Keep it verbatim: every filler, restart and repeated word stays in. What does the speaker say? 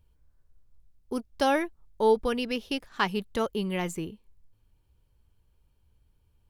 উত্তৰ ঔপনিৱেশিক সাহিত্য ইংৰাজী